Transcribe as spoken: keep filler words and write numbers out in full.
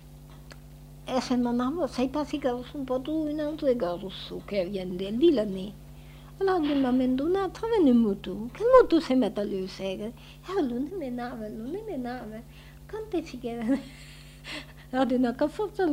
Essendo sei passato un po' tu in altro garçon che viene del Vilani. Alors il m'a donné attraverso une moto. Che moto si mette a lui seguire? E lui non mi nave, lui non mi nave. Quante si chiede? Allora, che forza